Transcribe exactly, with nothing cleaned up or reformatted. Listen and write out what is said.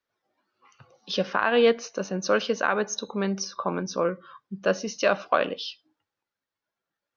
Ich erfahre jetzt, dass ein solches Arbeitsdokument kommen soll, und das ist ja erfreulich.